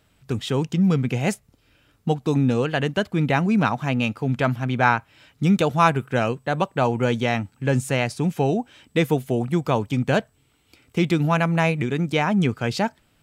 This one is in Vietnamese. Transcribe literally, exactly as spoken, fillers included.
tần số chín mươi mê ga héc. Một tuần nữa là đến Tết Nguyên đán Quý Mão hai không hai ba, những chậu hoa rực rỡ đã bắt đầu rời vàng lên xe xuống phố để phục vụ nhu cầu chân Tết. Thị trường hoa năm nay được đánh giá nhiều khởi sắc.